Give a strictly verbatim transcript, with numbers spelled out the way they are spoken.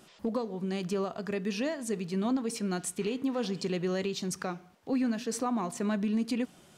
Уголовное дело о грабеже заведено на восемнадцатилетнего жителя Белореченска. У юноши сломался мобильный телефон.